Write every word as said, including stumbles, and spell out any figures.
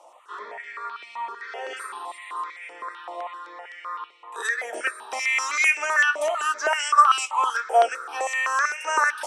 तेरी मिट्टी में भूल जावा गुल बन के